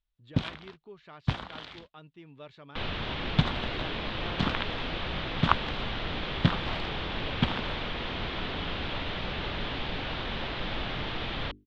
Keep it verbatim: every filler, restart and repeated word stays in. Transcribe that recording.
जहांगीरको शासनकालको अन्तिम वर्षमा